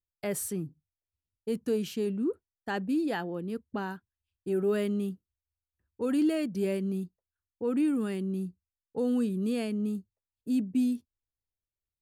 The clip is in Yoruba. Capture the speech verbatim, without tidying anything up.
ẹ̀sìn, ètò ìṣèlú tàbí ìyàwó nípa èrò ẹni, orílẹ̀-èdè ẹni, orírun ẹni, ohun ìní ẹni, ibi